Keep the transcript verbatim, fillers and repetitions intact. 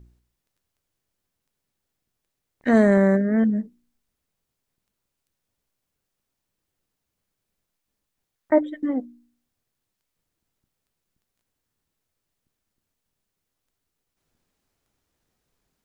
อ่าใช่ใช่